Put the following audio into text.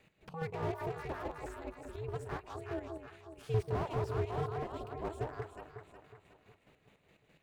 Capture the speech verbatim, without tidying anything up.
Poor guy feels bad because he was actually, he thought he was really like it was an accident.